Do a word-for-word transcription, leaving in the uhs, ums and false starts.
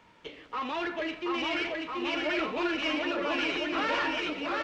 ఆ మామిడి పళ్ళు తిని